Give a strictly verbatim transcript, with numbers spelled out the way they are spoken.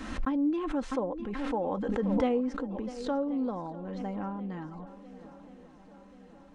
I never thought before that the days could be so long as they are now.